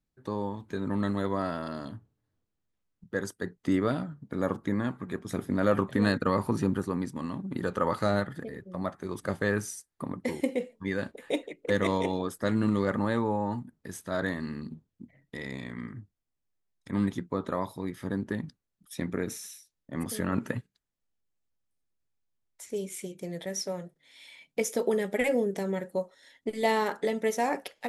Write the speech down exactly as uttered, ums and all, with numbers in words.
to- tener una nueva perspectiva de la rutina, porque pues al final la rutina de trabajo siempre es lo mismo, ¿no? Ir a trabajar, eh, tomarte dos cafés, comer tu comida, pero estar en un lugar nuevo, estar en, em, en un equipo de trabajo diferente, siempre es Sí, emocionante. sí, sí, tienes razón. Esto, una pregunta, Marco. La, la empresa